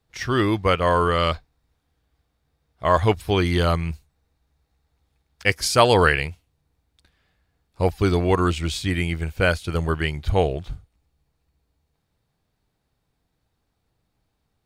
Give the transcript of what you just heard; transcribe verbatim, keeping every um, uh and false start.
true, but are uh, are hopefully um, accelerating. Hopefully the water is receding even faster than we're being told.